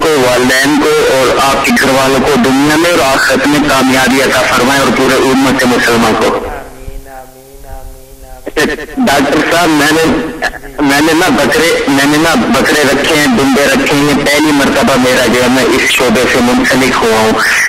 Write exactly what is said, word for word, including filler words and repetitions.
को, वालिदैन को और आपके घर वालों को दुनिया में और आखिरत में कामयाबी अता फरमाए और पूरे उम्मत मुसलमान को। डॉक्टर साहब मैंने मैंने ना बकरे मैंने ना बकरे रखे हैं, दुम्बे रखे हैं, पहली मर्तबा मेरा जो है मैं इस शोबे से मुंसलिक हुआ हूँ।